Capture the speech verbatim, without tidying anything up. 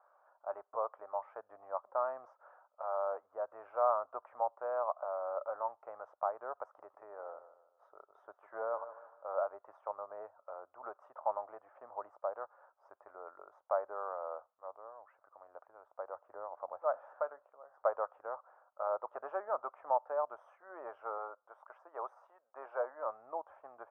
à l'époque les manchettes du New York Times. Euh, il y a déjà un documentaire, euh, Along Came a Spider, parce qu'il était, euh, ce, ce tueur euh, avait été surnommé, euh, d'où le titre en anglais du film, Holy Spider. C'était le, le Spider euh, Murder, ou je sais plus comment il l'appelait, le Spider Killer, enfin bref. Ouais, Spider Killer. Spider Killer. Euh, donc il y a déjà eu un documentaire dessus, et je, de ce que je sais, il y a aussi déjà eu un autre film de